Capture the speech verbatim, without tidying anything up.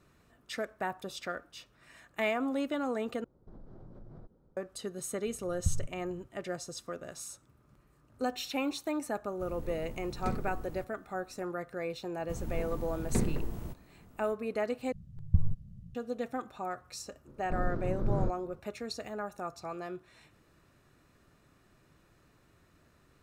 Tripp Baptist Church. I am leaving a link in to the city's list and addresses for this. Let's change things up a little bit and talk about the different parks and recreation that is available in Mesquite. I will be dedicated to the different parks that are available along with pictures and our thoughts on them.